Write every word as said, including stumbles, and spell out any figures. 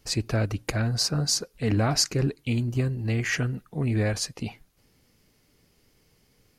Università di Kansas e l'Haskell Indian Nation University.